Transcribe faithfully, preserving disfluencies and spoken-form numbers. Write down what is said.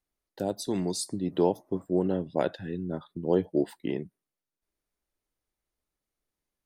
Dazu mussten die Dorfbewohner weiterhin nach Neuhof gehen.